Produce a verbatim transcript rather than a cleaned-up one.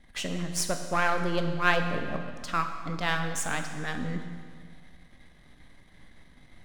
Action have swept wildly and widely over the top and down the sides of the mountain.